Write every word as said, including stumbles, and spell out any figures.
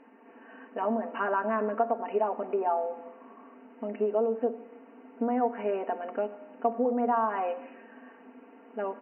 แล้วเหมือนภาระงานมันก็ตกมาที่เราคนเดียวบางทีก็รู้สึกไม่โอเคแต่มันก็ก็พูดไม่ได้แล้ว